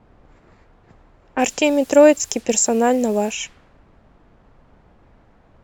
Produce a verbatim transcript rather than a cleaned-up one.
артемий троицкий персонально ваш